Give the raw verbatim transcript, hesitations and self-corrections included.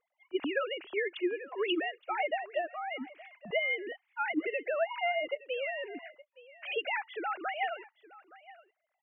If you don't adhere to an agreement by that deadline, then I'm gonna go ahead in the end, take action on my own.